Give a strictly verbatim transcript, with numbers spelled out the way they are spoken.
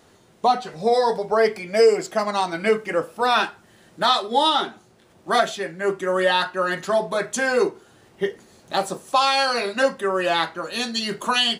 Bunch of horrible breaking news coming on the nuclear front. Not one Russian nuclear reactor in trouble, but two. That's a fire in a nuclear reactor in the Ukraine.